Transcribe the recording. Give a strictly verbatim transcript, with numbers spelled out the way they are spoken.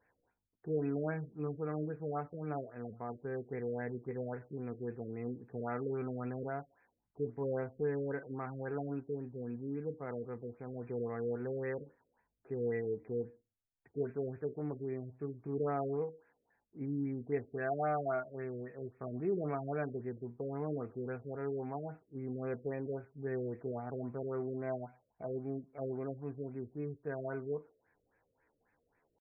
que no es, no solamente se basa en la, en la parte de crear y crear, sino que también crearlo de una manera que pueda ser más adelante entendible para otra persona que lo vaya a leer, que, que, que todo esté como que bien estructurado y que sea eh, expandible más adelante, que tú puedas, bueno, quieres hacer algo más y no dependas de que vas a romper alguna, algún, alguna función que hiciste o algo.